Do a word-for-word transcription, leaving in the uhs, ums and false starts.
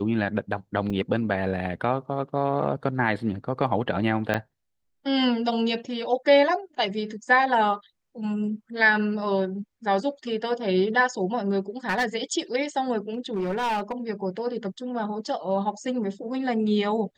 Dụ như là đ- đồng đồng nghiệp bên bà là có có có có nice không nhỉ? Có có hỗ trợ nhau không ta? Ừ, đồng nghiệp thì ok lắm, tại vì thực ra là ừm, làm ở giáo dục thì tôi thấy đa số mọi người cũng khá là dễ chịu ấy, xong rồi cũng chủ yếu là công việc của tôi thì tập trung vào hỗ trợ học sinh với phụ huynh là nhiều.